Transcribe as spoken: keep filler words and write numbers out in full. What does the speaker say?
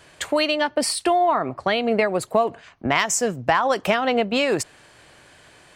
tweeting up a storm, claiming there was, quote, massive ballot counting abuse.